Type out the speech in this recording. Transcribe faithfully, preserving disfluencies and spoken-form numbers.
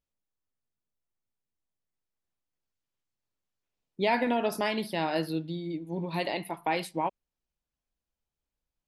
Ja, genau, das meine ich ja. Also die, wo du halt einfach weißt, wow,